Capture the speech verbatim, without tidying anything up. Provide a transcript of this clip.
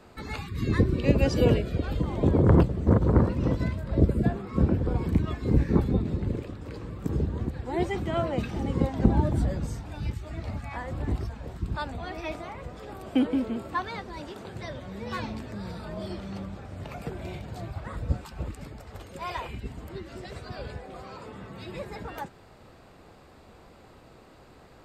Go, go slowly. Where is it going? Can it go in the waters? I think so. Come in. Come in.